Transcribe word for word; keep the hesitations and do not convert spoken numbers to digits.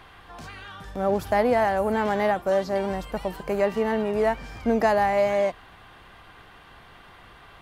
Me gustaría de alguna manera poder ser un espejo, porque yo al final en mi vida nunca la he